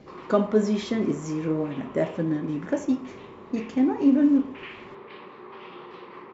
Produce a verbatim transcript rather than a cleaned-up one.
composition is zero one definitely because he he cannot even